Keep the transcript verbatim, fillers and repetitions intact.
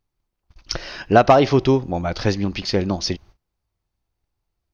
L'appareil photo, bon bah treize millions de pixels, non, c'est